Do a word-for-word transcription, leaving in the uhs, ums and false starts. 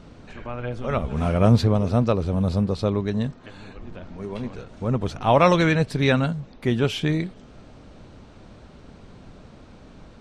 Su padre es bueno, una gran Semana Santa, la Semana Santa sanluqueña. Es muy bonita. Muy bonita. Bueno, pues ahora lo que viene es Triana, que yo sí...